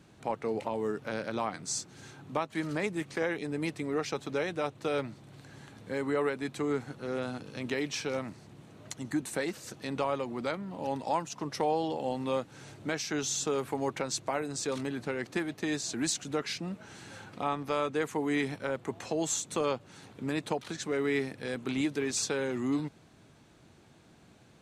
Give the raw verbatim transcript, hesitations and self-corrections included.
part of our uh, alliance. But we made it clear in the meeting with Russia today that um, uh, we are ready to uh, engage um, in good faith in dialogue with them on arms control, on uh, measures uh, for more transparency on military activities, risk reduction. And uh, therefore we uh, proposed uh, many topics where we uh, believe there is uh, room.